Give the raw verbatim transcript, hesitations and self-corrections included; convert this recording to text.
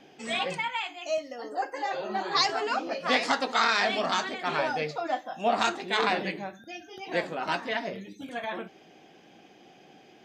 देखा तो कहाँ है मोर हाथ कहाँ है देख मोर हाथ कहाँ है देखा देख ला हाथ क्या है।